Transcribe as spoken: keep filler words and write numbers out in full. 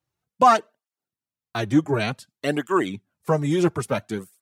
But I do grant and agree from a user perspective,